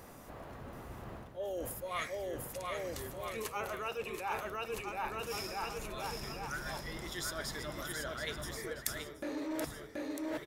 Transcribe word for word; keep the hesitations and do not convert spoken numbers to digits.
Oh fuck! Oh fuck! Dude, I'd rather do that. I'd rather do that. I'd rather do that. I'd rather do that. It just sucks because I'm afraid of heights.